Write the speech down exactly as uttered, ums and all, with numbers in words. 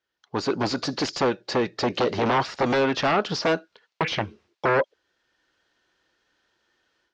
Was it was it to, just to, to, to get him off the murder charge? Was that? Question. Or